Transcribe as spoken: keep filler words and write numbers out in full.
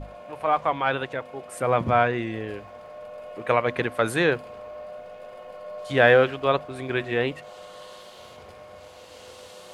Vou falar com a Mari daqui a pouco se ela vai... o que ela vai querer fazer. Que aí eu ajudo ela com os ingredientes.